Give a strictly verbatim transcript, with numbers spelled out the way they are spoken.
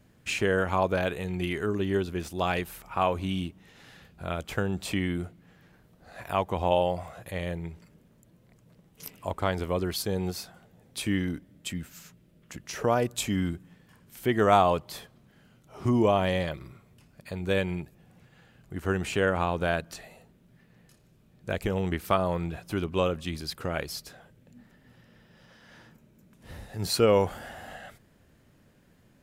share how that in the early years of his life, how he uh, turned to alcohol and all kinds of other sins to to f to try to figure out who I am. And then we've heard him share how that that can only be found through the blood of Jesus Christ. And so